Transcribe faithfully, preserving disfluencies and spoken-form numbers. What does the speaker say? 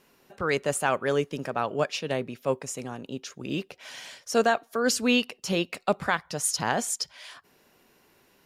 Separate this out, really think about what should I be focusing on each week. So that first week, take a practice test.